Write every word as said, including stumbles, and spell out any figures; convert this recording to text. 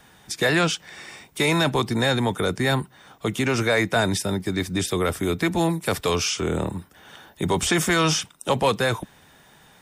Και αλλιώς, και είναι από τη Νέα Δημοκρατία ο κύριος Γαϊτάνης, ήταν και διευθυντής στο γραφείο τύπου, και αυτός ε, υποψήφιος. Οπότε έχουμε